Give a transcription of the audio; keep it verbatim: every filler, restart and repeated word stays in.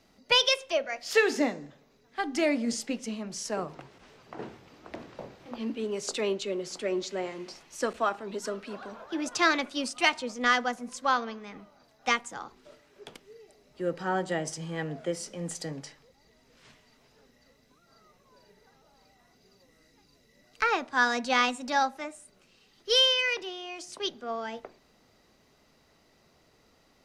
Biggest fibber. Susan! How dare you speak to him so? And him being a stranger in a strange land, so far from his own people. He was telling a few stretchers and I wasn't swallowing them. That's all. You apologize to him this instant. I apologize, Adolphus. You're a dear, sweet boy.